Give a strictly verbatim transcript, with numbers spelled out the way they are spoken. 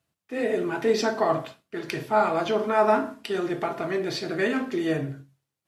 Té el mateix acord pel que fa a la jornada que el Departament de Servei al Client.